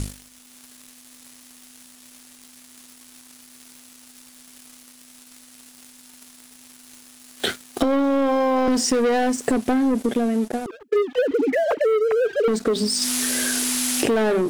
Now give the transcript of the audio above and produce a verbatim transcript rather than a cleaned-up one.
Oh, se hubiera escapado por la ventana. Las cosas... Claro.